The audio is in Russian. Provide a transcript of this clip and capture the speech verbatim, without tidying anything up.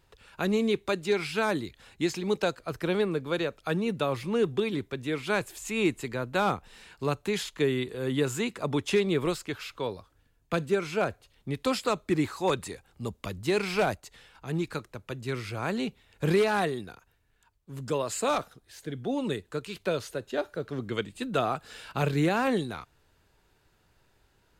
Они не поддержали, если мы так откровенно говорят, они должны были поддержать все эти года латышский язык, обучение в русских школах. Поддержать. Не то, что о переходе, но поддержать. Они как-то поддержали реально. В голосах, с трибуны, в каких-то статьях, как вы говорите, да. А реально